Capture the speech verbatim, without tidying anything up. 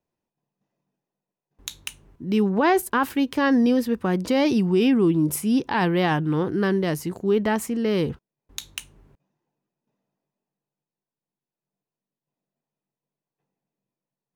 The West African newspaper jẹ́ ìwé ìròyìn tí ààrẹ àná Nnamdi Azikiwe dá sílẹ̀.